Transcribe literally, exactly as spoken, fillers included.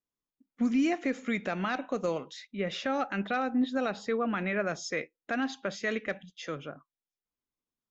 Podia fer fruit amarg o dolç, i això entrava dins de la seua manera de ser, tan especial i capritxosa.